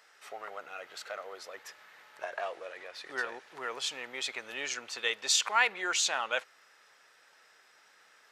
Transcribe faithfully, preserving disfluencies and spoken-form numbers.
performing and whatnot. I just kind of always liked that outlet, I guess you could we were, say. We were listening to music in the newsroom today. Describe your sound. I've